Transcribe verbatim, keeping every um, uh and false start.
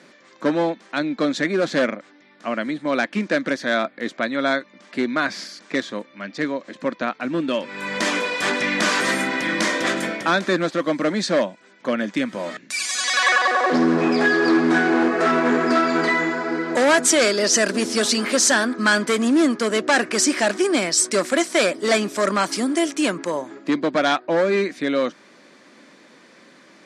cómo han conseguido ser ahora mismo la quinta empresa española que más queso manchego exporta al mundo. Antes, nuestro compromiso con el tiempo. O H L Servicios Ingesan, mantenimiento de parques y jardines, te ofrece la información del tiempo. Tiempo para hoy, cielos